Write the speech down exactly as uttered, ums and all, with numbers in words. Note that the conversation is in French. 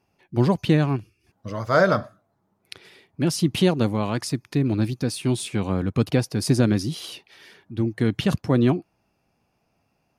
Bonjour Pierre. Bonjour Raphaël. Merci Pierre d'avoir accepté mon invitation sur le podcast Sésame Asie. Donc Pierre Poignant,